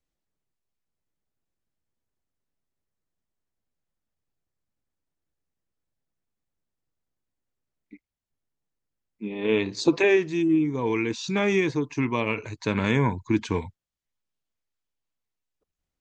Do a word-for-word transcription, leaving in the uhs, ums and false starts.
예, 서태지가 원래 신화위에서 출발했잖아요. 그렇죠.